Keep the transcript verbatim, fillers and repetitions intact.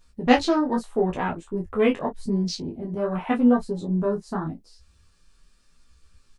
The battle was fought out with great obstinacy, and there were heavy losses on both sides.